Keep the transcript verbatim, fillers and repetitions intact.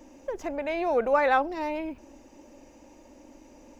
ฉันไม่ได้อยู่ด้วยแล้วไง